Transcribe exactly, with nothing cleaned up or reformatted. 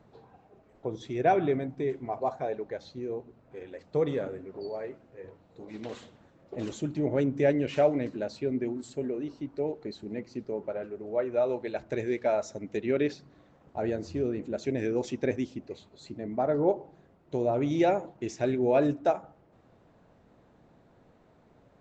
considerablemente más baja de lo que ha sido eh, la historia del Uruguay. Eh, tuvimos en los últimos veinte años ya una inflación de un solo dígito, que es un éxito para el Uruguay, dado que las tres décadas anteriores habían sido de inflaciones de dos y tres dígitos. Sin embargo, todavía es algo alta